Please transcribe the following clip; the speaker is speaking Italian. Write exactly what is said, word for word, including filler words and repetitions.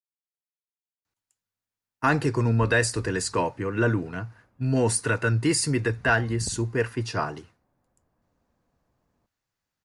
Anche con un modesto telescopio la Luna mostra tantissimi dettagli superficiali.